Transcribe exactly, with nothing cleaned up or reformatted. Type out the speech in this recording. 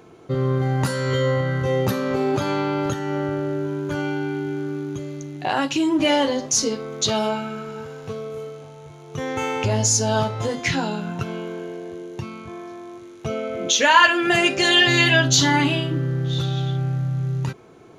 I can get a tip jar, gas up the car, try to make a little change